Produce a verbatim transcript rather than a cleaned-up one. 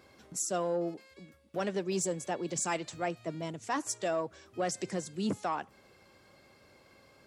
So one of the reasons that we decided to write the manifesto was because we thought